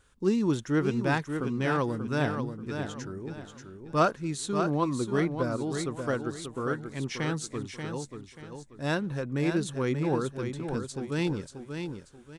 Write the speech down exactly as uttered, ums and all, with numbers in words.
Lee was driven Lee back was driven from Maryland back from then, Maryland it, then is true. it is true, but he soon but won he the soon great won battles the great of Fredericksburg, Fredericksburg and Chancellorsville, and had made and his way, north, way into north Pennsylvania. Pennsylvania.